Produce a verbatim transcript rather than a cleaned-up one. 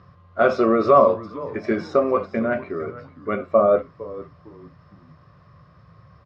As a result, it is somewhat inaccurate when fired.